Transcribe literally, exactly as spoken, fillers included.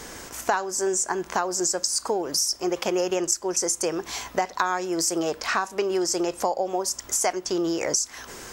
thousands and thousands of schools in the Canadian school system that are using it, have been using it for almost seventeen years.